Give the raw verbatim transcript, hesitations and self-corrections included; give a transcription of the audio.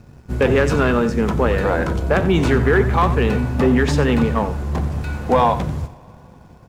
that he has an idol, he's going to play it. Right. That means you're very confident that you're sending me home. Well,